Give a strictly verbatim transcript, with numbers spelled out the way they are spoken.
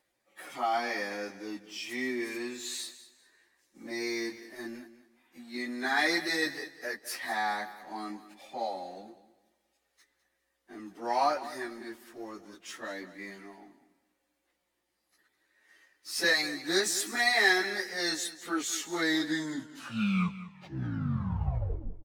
Kaya, the Jews made an united attack on Paul and brought him before the tribunal, saying, "This man is persuading people